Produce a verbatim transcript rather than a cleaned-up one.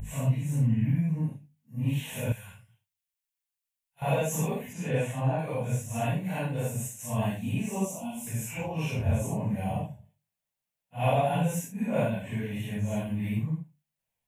von diesen Lügen nicht verirren. Aber zurück zu der Frage, ob es sein kann, dass es zwar Jesus als historische Person gab, aber alles Übernatürliche in seinem Leben